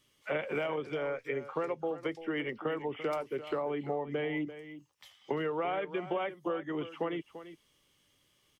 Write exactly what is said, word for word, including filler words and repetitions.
Uh, that was uh, an incredible victory, an incredible shot that Charlie Moore made. When we arrived in Blacksburg, it was twenty.